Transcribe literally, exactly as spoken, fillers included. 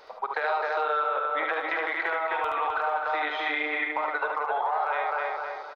putea să identificăm locații și parte de promovare